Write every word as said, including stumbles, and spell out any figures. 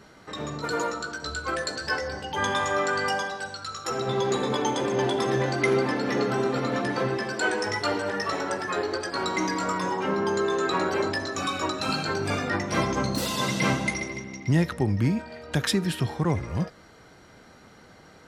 Μια εκπομπή ταξίδι στο χρόνο